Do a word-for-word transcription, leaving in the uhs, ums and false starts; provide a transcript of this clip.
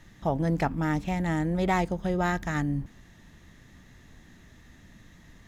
ขอเงินกลับมาแค่นั้นไม่ได้ก็ค่อยว่ากัน